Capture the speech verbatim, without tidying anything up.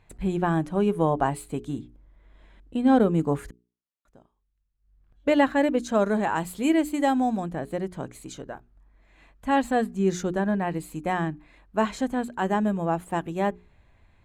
پیوندهای وابستگی. اینا رو میگفت. بالاخره به چهارراه اصلی رسیدم و منتظر تاکسی شدم. ترس از دیر شدن و نرسیدن، وحشت از عدم موفقیت